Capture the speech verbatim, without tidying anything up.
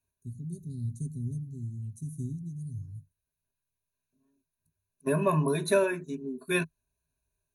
Thì không biết là chơi cầu lông thì chi phí như thế nào? Nếu mà mới chơi thì mình khuyên